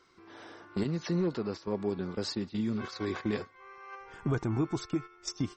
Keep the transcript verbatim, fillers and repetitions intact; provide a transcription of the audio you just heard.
Я не ценил тогда свободы в рассвете юных своих лет. В этом выпуске стихи.